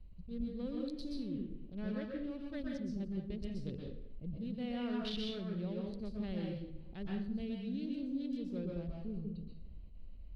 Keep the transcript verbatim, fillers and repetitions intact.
We am blown too, and I reckon your friends has had the best of it, and here they are ashore in the old stockade, as was made years and years ago by Flint.